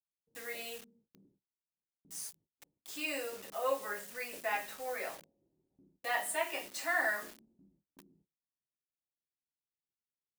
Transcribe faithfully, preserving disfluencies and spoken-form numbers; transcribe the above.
three cubed over three factorial. That second term